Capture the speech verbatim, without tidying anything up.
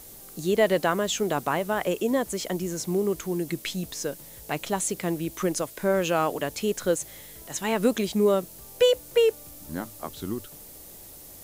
Jeder, der damals schon dabei war, erinnert sich an dieses monotone Gepiepse. Bei Klassikern wie Prince of Persia oder Tetris, das war ja wirklich nur piep, piep. Ja, absolut.